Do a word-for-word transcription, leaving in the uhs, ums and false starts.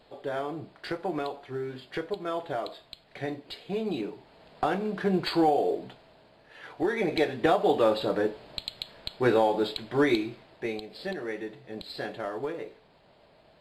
down, triple melt-throughs, triple melt-outs continue uncontrolled, we're going to get a double dose of it with all this debris being incinerated and sent our way.